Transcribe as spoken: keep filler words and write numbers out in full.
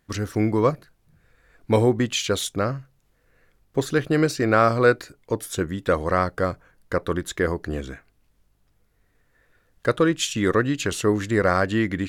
dobře fungovat? Mohou být šťastná? Poslechněme si náhled otce Víta Horáka, katolického kněze. Katoličtí rodiče jsou vždy rádi, když